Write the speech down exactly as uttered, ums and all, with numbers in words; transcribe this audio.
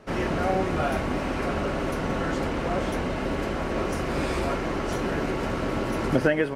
The thing is,